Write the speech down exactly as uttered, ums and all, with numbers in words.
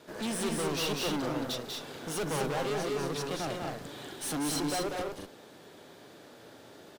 и задължително за България и за българския народ. Сами си дават